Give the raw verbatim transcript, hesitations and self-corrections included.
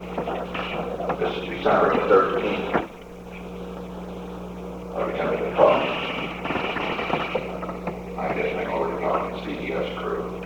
This is December the thirteenth. I'll be coming to talk. I guess I know where to talk to the C E S crew.